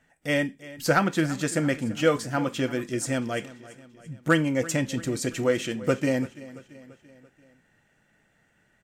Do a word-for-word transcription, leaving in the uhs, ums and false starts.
And so how much of it is just him making jokes and how much of it is him like bringing attention to a situation? But then